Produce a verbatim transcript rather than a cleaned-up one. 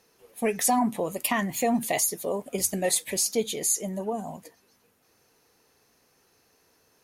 For example, the Cannes Film Festival is the most prestigious in the world.